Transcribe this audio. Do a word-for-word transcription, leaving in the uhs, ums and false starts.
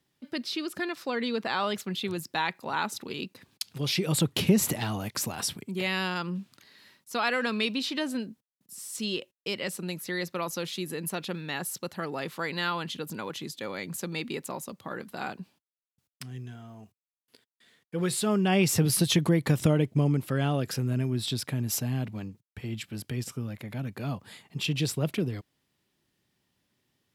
But she was kind of flirty with Alex when she was back last week. Well, she also kissed Alex last week. Yeah. So I don't know. Maybe she doesn't see it as something serious, but also she's in such a mess with her life right now and she doesn't know what she's doing. So maybe it's also part of that. I know. It was so nice. It was such a great cathartic moment for Alex. And then it was just kind of sad when Paige was basically like, I gotta go. And she just left her there.